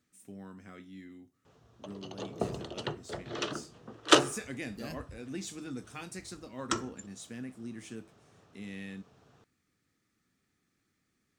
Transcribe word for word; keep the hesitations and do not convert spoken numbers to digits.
form how you relate to other Hispanics. Again, yeah. the, at least within the context of the article and Hispanic leadership in